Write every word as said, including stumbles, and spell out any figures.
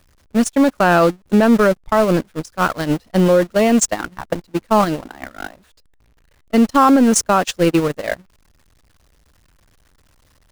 Mister MacLeod, the Member of Parliament from Scotland, and Lord Lansdowne happened to be calling when I arrived. And Tom and the Scotch lady were there.